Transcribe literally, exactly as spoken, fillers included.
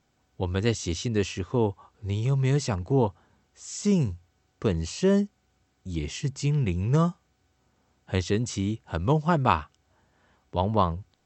我们在写信的时候，你有没有想过，信本身也是精灵呢？很神奇，很梦幻吧？往往